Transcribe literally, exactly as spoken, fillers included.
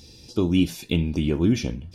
belief in the illusion.